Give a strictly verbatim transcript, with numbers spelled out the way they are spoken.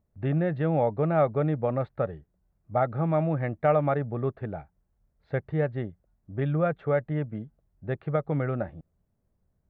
ଦିନେ ଯେଉଁ ଅଗନା ଅଗନି ବନସ୍ତରେ ବାଘମାମୁଁ ହେଣ୍ଟାଳ ମାରି ବୁଲୁଥିଲା, ସେଠି ଆଜି ବିଲୁଆ ଛୁଆଟିଏ ବି ଦେଖିବାକୁ ମିଳୁନାହିଁ ।